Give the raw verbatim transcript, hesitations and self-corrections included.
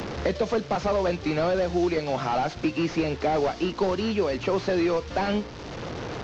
Esto fue el pasado veintinueve de julio en Ojalá Speakeasy en Cagua. Y corillo, el show se dio tan